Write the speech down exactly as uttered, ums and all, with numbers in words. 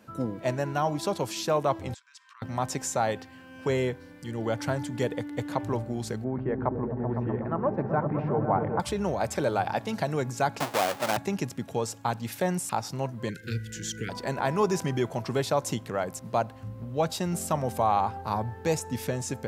cool. And then now we sort of shelled up into this pragmatic side where, you know, we're trying to get a, a couple of goals, a goal here, a couple of goals here. And I'm not exactly sure why. Actually, no, I tell a lie. I think I know exactly why. But I think it's because our defense has not been up to scratch. And I know this may be a controversial take, right? But watching some of our, our best defensive